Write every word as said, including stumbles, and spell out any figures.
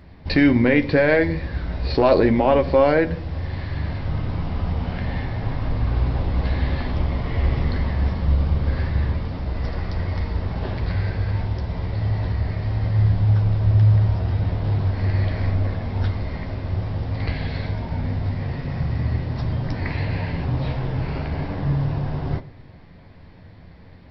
two Maytag, slightly modified.